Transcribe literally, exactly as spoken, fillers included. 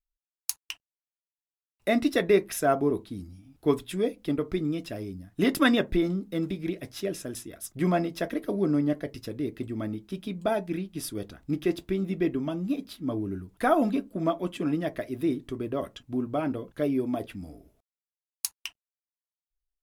En tich adek saa aboro okinyi. Koth chwe kendo piny ng'ich ahinya. Liet manie piny en digri achiel Celsius. Jumani chakre kawuono nyaka tich adek jumani kik ibagri gi sweta nikech piny dhi bedo mang'ich mawuololo. Ka onge kuma ochuno ni nyaka idhi to bed ot, bul bando ka iyo mach moo.